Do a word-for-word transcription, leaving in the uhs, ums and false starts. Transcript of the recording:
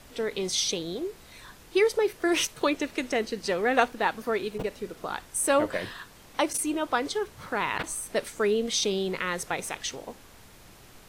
is Shane. Here's my first point of contention, Joe, right off the bat before I even get through the plot. So okay. I've seen a bunch of press that frame Shane as bisexual.